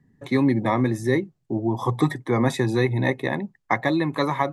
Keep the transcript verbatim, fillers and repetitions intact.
يومي بيبقى عامل ازاي وخطتي بتبقى ماشيه ازاي هناك. يعني هكلم كذا حد